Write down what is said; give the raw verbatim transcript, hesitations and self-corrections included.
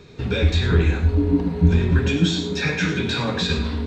Bacteria. They produce tetrodotoxin,